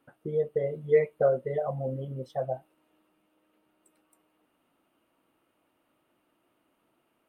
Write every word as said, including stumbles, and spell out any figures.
تبدیل به یک داده عمومی می شود.